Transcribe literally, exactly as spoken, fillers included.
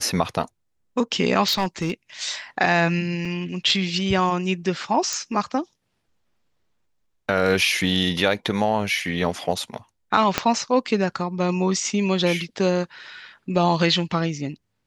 C'est Martin. Ok, enchanté. Euh, tu vis en Île-de-France, Martin? Euh, je suis directement, je suis en France, moi. Ah, en France? Ok, d'accord. Bah, moi aussi, moi Je- j'habite euh, bah, en région parisienne.